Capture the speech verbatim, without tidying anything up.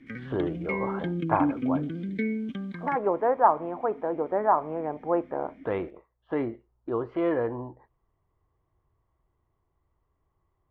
是有很大的关系。那有的老年会得，有的老年人不会得。对，所以有些人